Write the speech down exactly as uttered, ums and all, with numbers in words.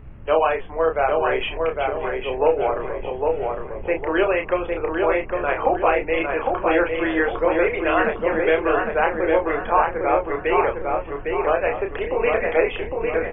No ice, more evaporation, more evaporation, the low water rate, the low water rate. I think really it goes to the really, and I hope I made this clear three years ago, maybe not, I can't remember exactly what we talked about verbatim, but I said people need to be patient,